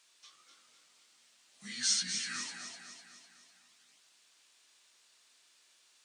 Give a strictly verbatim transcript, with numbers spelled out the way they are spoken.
We see you.